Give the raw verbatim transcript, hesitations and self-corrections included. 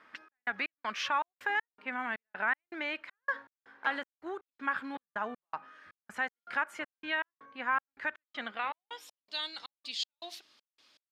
Ja, Besen und Schaufel. Gehen wir mal wieder rein. Make. Alles gut, ich mache nur sauber. Das heißt, ich kratze jetzt hier die harten Köttelchen raus, dann auf die Schaufel